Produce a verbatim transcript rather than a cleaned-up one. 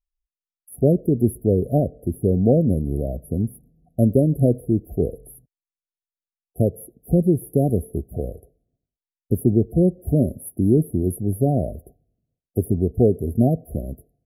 Swipe the display up to show more menu options, and then touch Reports. Touch Cover Status Report. If the report prints, the issue is resolved. If the report does not print,